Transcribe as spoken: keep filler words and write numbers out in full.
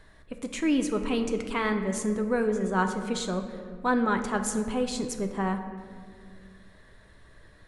If the trees were painted canvas and the roses artificial, one might have some patience with her.